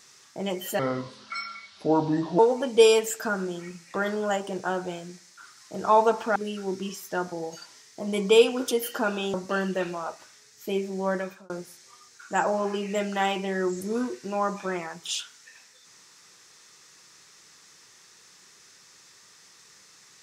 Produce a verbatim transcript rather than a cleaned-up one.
And it says, "For behold, the day is coming, burning like an oven, and all the proud will be stubble. And the day which is coming will burn them up, says the Lord of hosts, that will leave them neither root nor branch."